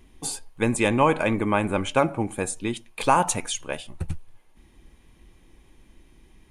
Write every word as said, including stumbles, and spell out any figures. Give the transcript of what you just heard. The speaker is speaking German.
wenn sie erneut einen gemeinsamen Standpunkt festlegt, Klartext sprechen.